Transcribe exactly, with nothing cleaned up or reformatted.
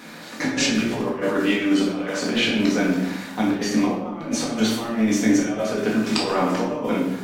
commission people to write reviews about exhibitions, and I'm based in Milan, and so I'm just farming these things out to different people around the globe. And